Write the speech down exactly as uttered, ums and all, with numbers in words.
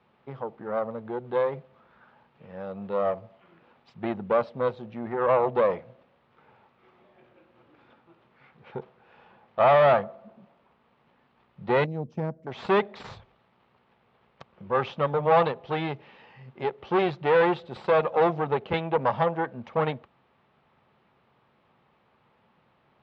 Hope you're having a good day, and uh, be the best message you hear all day. All right. Daniel chapter six, verse number one. It, ple- it pleased Darius to set over the kingdom one hundred twenty